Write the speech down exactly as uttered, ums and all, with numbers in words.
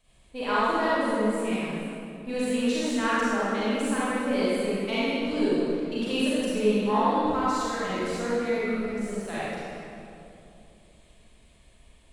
The alphabet was in his hands. He was anxious not to let any sign of his give any clue in case of its being all imposture and extraordinary quickness of sight.